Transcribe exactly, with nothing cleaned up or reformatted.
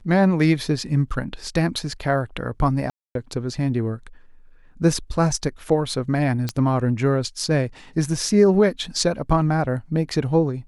Man leaves his imprint, stamps his character upon the aspects of his handiwork. This plastic force of man, as the modern jurists say, is the seal which, set upon matter, makes it holy.